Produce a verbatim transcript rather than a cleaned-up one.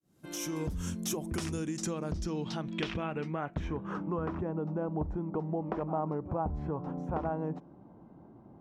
조금 느리더라도 함께 발을 맞춰 너에게는 내 모든 건 몸과 맘을 바쳐 사랑을